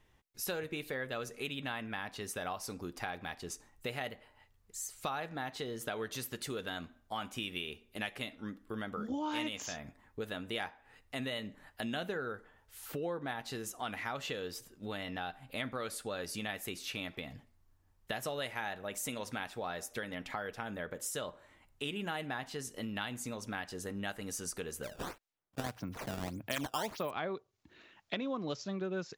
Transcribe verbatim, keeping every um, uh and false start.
So to be fair, that was eighty-nine matches that also include tag matches. They had five matches that were just the two of them on T V, and I can't re- remember what? anything with them. Yeah. And then another four matches on house shows when uh, Ambrose was United States champion. That's all they had, like, singles match-wise during their entire time there. But still, eighty-nine matches and nine singles matches, and nothing is as good as this. That's insane. And also, I anyone listening to this,